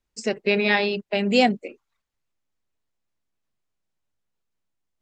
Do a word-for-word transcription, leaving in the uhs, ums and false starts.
usted tiene ahí pendiente.